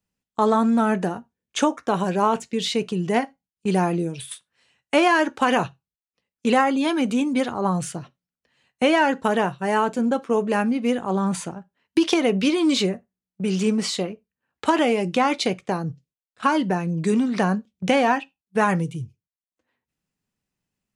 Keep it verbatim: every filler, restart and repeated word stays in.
alanlarda çok daha rahat bir şekilde ilerliyoruz. Eğer para ilerleyemediğin bir alansa, eğer para hayatında problemli bir alansa, bir kere birinci bildiğimiz şey paraya gerçekten kalben, gönülden değer vermediğin.